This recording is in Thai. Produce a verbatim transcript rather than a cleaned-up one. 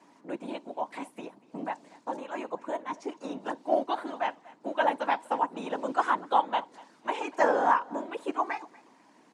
โดยที่ให้กูออกแค่เสียงแบบตอนนี้เราอยู่กับเพื่อนนะชื่ออิงแล้วกูก็คือแบบกูกำลังจะแบบสวัสดีแล้วมึงก็หันกล้องแบบไม่ให้เจออ่ะมึงไม่คิดว่าแม่ง